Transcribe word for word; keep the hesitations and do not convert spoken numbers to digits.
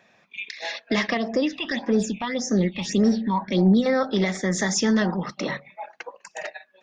Las características principales son el pesimismo, el miedo y la sensación de angustia.